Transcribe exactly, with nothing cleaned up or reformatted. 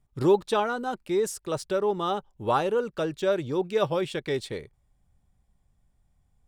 રોગચાળાના case ક્લસ્ટરોમાં viral culture યોગ્ય હોઈ શકે છે.